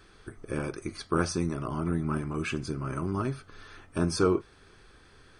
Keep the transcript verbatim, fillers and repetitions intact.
at expressing and honoring my emotions in my own life. And so